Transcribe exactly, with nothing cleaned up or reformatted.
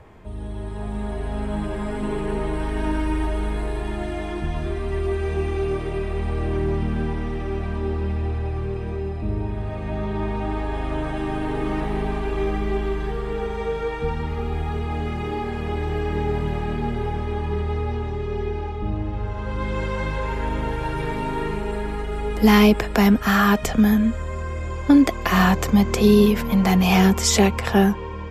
Bleib beim Atmen und atme tief in dein Herzchakra